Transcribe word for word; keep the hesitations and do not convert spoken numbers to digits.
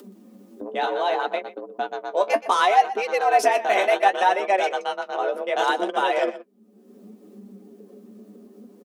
क्या हुआ यहाँ पे? ओके, पायल थी जिन्होंने शायद पहले गद्दारी करी और उसके बाद पायल